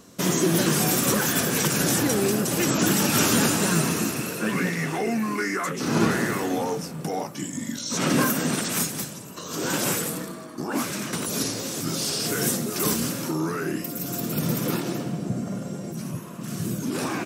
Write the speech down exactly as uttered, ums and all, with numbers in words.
Leave only a trail of bodies. Run. The scent of prey.